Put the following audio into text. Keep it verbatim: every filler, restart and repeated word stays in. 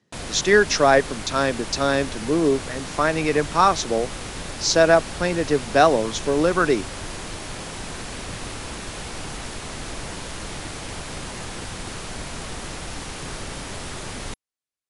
The steer tried from time to time to move, and finding it impossible, set up plaintive bellows for liberty.